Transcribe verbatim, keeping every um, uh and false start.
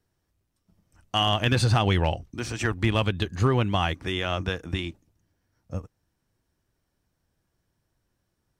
Uh, and this is how we roll. This is your beloved Drew and Mike, the uh, the the